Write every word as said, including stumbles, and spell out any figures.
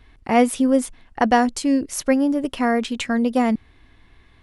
As he was about to spring into the carriage, he turned again.